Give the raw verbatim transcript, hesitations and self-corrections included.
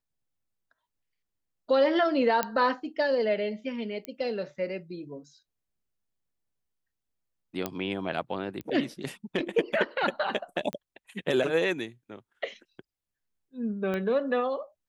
¿Cuál es la unidad básica de la herencia genética de los seres vivos? Dios mío, me la pones difícil. ¿El A D N? No. No, no, no.